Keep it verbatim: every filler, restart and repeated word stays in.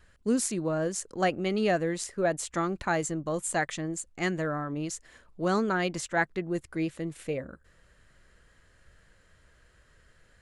Lucy was, like many others who had strong ties in both sections and their armies, well nigh distracted with grief and fear.